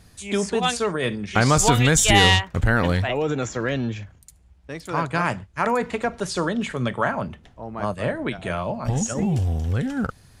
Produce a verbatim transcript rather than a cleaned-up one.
You Stupid swung, syringe. I must have missed it, yeah. you, apparently. That wasn't a syringe. Thanks for that. Oh, God. How do I pick up the syringe from the ground? Oh, my Oh, there God. we go. I oh, see. there.